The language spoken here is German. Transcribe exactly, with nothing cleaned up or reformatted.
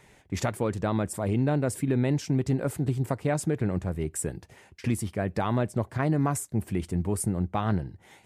Die Stadt wollte damals verhindern, dass viele Menschen mit den öffentlichen Verkehrsmitteln unterwegs sind. Schließlich galt damals noch keine Maskenpflicht in Bussen und Bahnen.